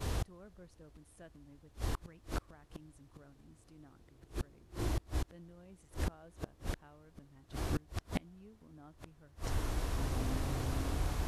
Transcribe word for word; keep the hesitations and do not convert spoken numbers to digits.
The door burst open suddenly with great crackings and groanings. Do not be afraid. The noise is caused by the power of the magic root, and you will not be hurt.